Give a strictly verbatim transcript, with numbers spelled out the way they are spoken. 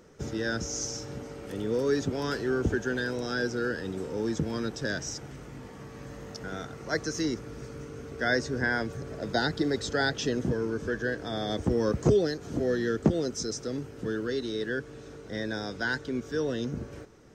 Yes, and you always want your refrigerant analyzer, and you always want to test. Uh, I'd like to see guys who have a vacuum extraction for refrigerant, uh, for coolant, for your coolant system, for your radiator, and uh, vacuum filling